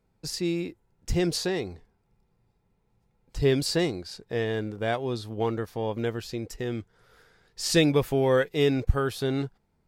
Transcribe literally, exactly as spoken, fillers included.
see Tim sing. Tim sings, and that was wonderful. I've never seen Tim sing before in person.